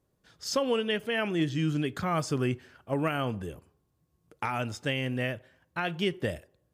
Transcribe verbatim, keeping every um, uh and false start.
Someone in their family is using it constantly around them. I understand that. I get that.